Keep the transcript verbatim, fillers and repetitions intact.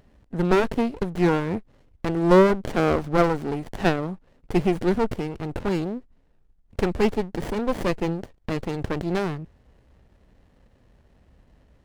The Marquis of Douro and Lord Charles Wellesley's tale to his little king and queen, completed December second, eighteen twenty-nine.